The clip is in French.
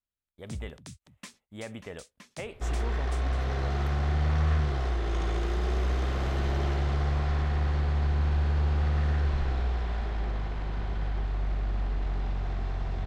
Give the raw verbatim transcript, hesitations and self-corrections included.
Il habitait là. Il habitait là. Hey, c'est tout aujourd'hui.